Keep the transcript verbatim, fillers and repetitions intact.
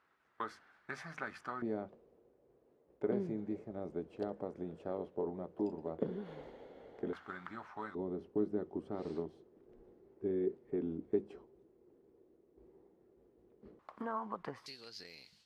Pues esa es la historia. Tres mm. indígenas de Chiapas linchados por una turba que les prendió fuego después de acusarlos de el hecho. No hubo testigos de